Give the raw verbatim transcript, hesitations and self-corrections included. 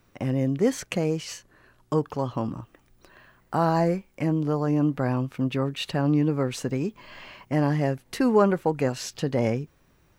and in this case, Oklahoma. I am Lillian Brown from Georgetown University, and I have two wonderful guests today.